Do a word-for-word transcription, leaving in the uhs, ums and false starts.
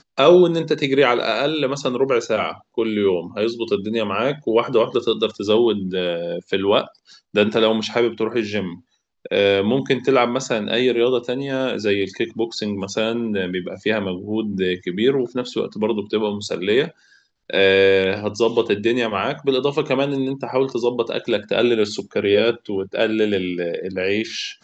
او ان انت تجري على الاقل مثلا ربع ساعة كل يوم، هيظبط الدنيا معاك، وواحدة واحدة تقدر تزود آه، في الوقت. ده انت لو مش حابب تروح الجيم. آه، ممكن تلعب مثلا اي رياضة تانية زي الكيك بوكسنج مثلا، بيبقى فيها مجهود كبير وفي نفس الوقت برضه بتبقى مسلية. آه، هتظبط الدنيا معاك. بالإضافة كمان إن أنت حاول تظبط أكلك، تقلل السكريات وتقلل ال- العيش.